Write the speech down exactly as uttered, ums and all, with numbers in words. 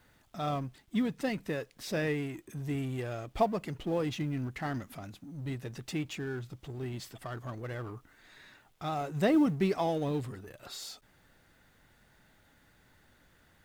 Um, you would think that, say, the uh, Public Employees Union retirement funds, be that the teachers, the police, the fire department, whatever, uh, they would be all over this.